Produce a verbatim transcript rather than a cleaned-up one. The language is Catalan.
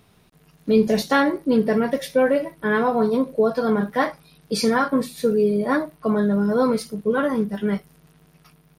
Mentrestant, l'Internet Explorer anava guanyant quota de mercat i s'anava consolidant com el navegador més popular d'Internet.